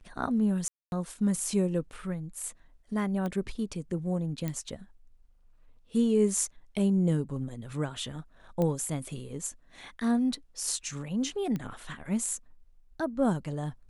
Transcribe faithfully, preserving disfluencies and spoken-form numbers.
Calm yourself, Monsieur le Prince, Lanyard repeated the warning gesture. He is a nobleman of Russia, or says he is, and, strangely enough, Harris, a burglar